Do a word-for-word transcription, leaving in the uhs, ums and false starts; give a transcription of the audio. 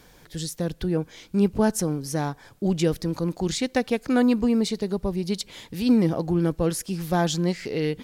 którzy startują, nie płacą za udział w tym konkursie, tak jak, no nie bójmy się tego powiedzieć, w innych ogólnopolskich, ważnych,